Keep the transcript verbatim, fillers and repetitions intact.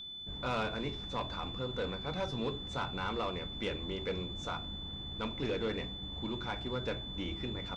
เอ่ออันนี้สอบถามเพิ่มเติมนะครับถ้าสมมติสระน้ำเราเนี่ยเปลี่ยนมีเป็นสระน้ำเกลือด้วยเนี่ยคุณลูกค้าคิดว่าจะดีขึ้นไหมครับ